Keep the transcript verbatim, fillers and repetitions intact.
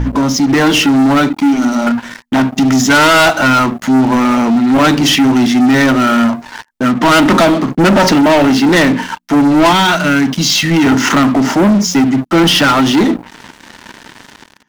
Je considère chez moi que euh, la pizza, euh, pour euh, moi qui suis originaire, euh, pas, en tout cas, même pas seulement originaire, pour moi euh, qui suis euh, francophone, c'est du pain chargé.